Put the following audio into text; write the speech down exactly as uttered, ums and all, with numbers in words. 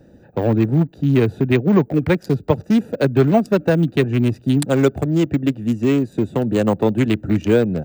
Rendez-vous qui se déroule au complexe sportif de Lansvata, Michael Ginesky. Le premier public visé, ce sont bien entendu les plus jeunes.